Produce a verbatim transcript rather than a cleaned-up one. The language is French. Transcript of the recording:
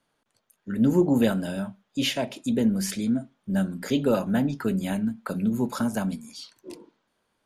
Le nouveau gouverneur, Ishaq ibn Muslim, nomme Grigor Mamikonian comme nouveau prince d'Arménie.